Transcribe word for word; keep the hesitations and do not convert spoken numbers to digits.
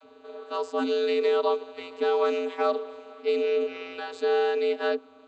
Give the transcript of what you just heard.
فصل لربك وانحر إن شانئك